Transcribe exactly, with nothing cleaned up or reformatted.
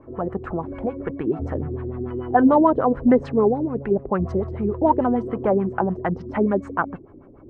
where the twelfth cake would be eaten. A Lord of Misrule would be appointed, who organised the games and entertainments at the